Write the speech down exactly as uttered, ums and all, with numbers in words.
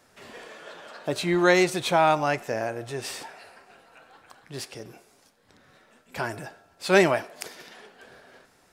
that you raised a child like that. It just, just kidding. Kinda. So anyway.